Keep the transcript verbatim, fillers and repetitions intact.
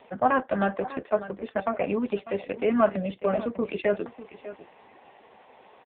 paratamatuks, et satub üsna sageli uudistesse teemade, mis pole sugugi seotud